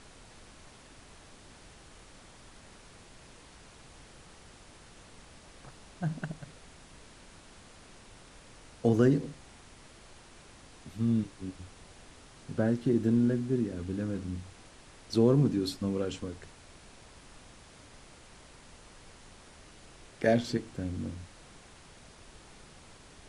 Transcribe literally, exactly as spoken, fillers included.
Olayı Hmm, belki edinilebilir ya, bilemedim. Zor mu diyorsun uğraşmak? Gerçekten mi?